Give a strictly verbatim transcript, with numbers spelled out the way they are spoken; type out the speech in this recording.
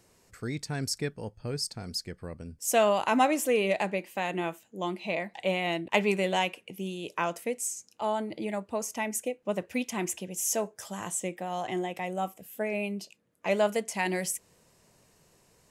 Pre-time skip or post-time skip, Robin? So I'm obviously a big fan of long hair, and I really like the outfits on, you know, post-time skip. But the pre-time skip is so classical, and like I love the fringe. I love the tenor.